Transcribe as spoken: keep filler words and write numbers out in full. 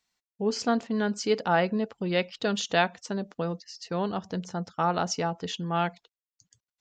Russland finanziert eigene Projekte und stärkt seine Position auf dem zentralasiatischen Markt.